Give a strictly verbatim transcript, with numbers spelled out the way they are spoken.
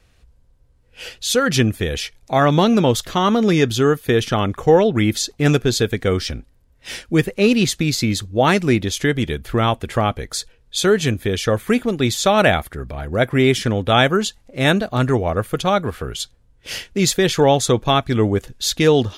Surgeonfish are among the most commonly observed fish on coral reefs in the Pacific Ocean. With eighty species widely distributed throughout the tropics, surgeonfish are frequently sought after by recreational divers and underwater photographers. These fish are also popular with skilled